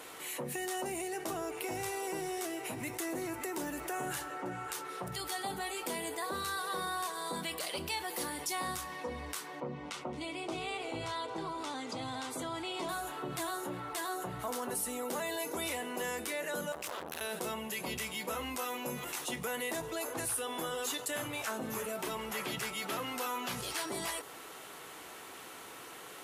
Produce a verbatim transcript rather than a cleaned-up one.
फिलहाल हिल पाके नी तेरे उत्ते मरदा तू गल बड़ी करदा वे करके विखा जा नेरे नेरे आ तू आजा Sonia down down I wanna see you wine like Rihanna get all up uh, bum diggy diggy bum bum she burn it up like the summer she turn me on with a bum diggy diggy bum bum you got me like